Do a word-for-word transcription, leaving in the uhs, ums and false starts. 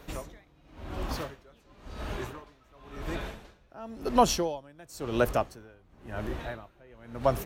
Sorry, Josh. Is Robbie, what do you think? Um, not sure. I mean, that's sort of left up to the, you know, the M R P. I mean, the one thing